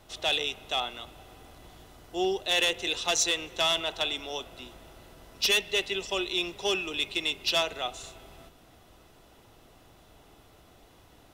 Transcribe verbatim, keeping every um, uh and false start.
f'talejt tagħna. U eret il-ħażen tagħna tal-imoddi, ġeddet il-ħolqien kollu li kien iġġarraf.